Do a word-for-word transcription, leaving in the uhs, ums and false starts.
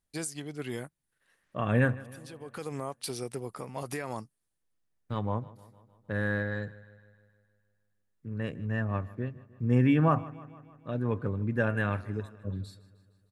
Cız gibi duruyor. Aynen. Bitince bakalım ne yapacağız, hadi bakalım. Adıyaman. Tamam. Ee, ne, ne harfi? Neriman. Hadi bakalım bir daha ne harfiyle sorarız.